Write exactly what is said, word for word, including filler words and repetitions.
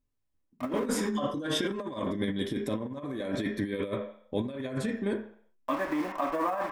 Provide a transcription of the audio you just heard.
Ama senin arkadaşların da vardı memleketten. Onlar da gelecekti bir ara. Onlar gelecek mi? Aga benim agalar